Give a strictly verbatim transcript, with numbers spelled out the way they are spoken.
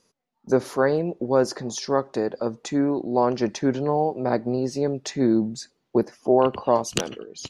The frame was constructed of two longitudinal magnesium tubes with four crossmembers.